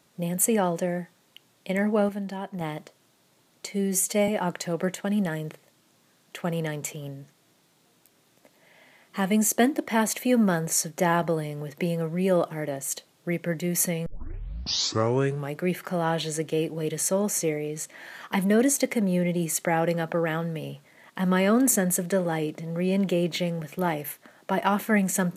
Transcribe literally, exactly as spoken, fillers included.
Nancy Alder, interwoven dot net, Tuesday, October twenty-ninth, twenty nineteen. Having spent the past few months of dabbling with being a real artist, reproducing, selling my Grief Collage as a Gateway to Soul series, I've noticed a community sprouting up around me, and my own sense of delight in re-engaging with life by offering something